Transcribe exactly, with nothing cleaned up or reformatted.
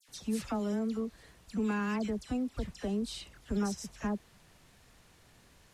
E falando de uma área tão importante para o nosso estado